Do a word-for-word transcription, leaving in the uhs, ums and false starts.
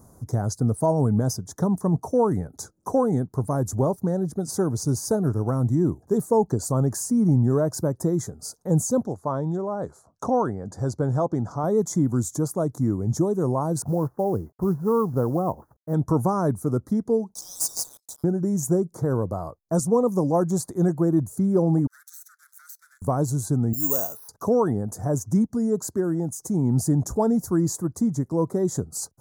The cast and the following message come from Corient. Corient provides wealth management services centered around you. They focus on exceeding your expectations and simplifying your life. Corient has been helping high achievers just like you enjoy their lives more fully, preserve their wealth, and provide for the people, communities they care about. As one of the largest integrated fee-only advisors in the U S, Corient has deeply experienced teams in twenty-three strategic locations.